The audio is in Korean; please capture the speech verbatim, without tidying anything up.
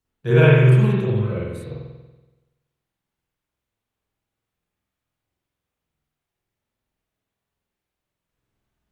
내가 알기로 손이 더 오는 걸로 알고 있어.